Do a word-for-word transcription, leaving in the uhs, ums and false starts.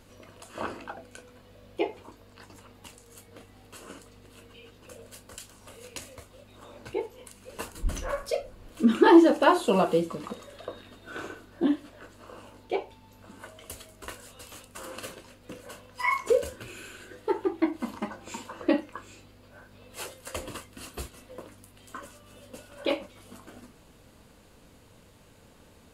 Yep. Yep. Chip. Ai sä tassulla pistät. Yep. Chip.